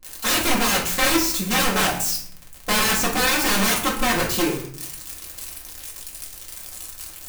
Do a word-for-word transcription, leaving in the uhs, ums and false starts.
I cannot trace your rents, but I suppose I'll have to prove it to you.